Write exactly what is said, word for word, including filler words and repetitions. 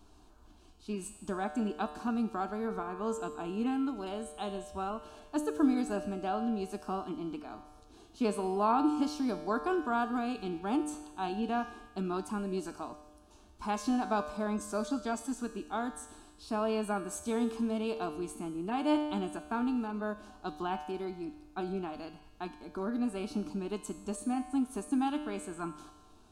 She's directing the upcoming Broadway revivals of Aida and the Wiz, and as well as the premieres of Mandela the Musical and Indigo. She has a long history of work on Broadway in Rent, Aida, and Motown the Musical. Passionate about pairing social justice with the arts, Shelley is on the steering committee of We Stand United and is a founding member of Black Theater U- uh, United, an organization committed to dismantling systematic racism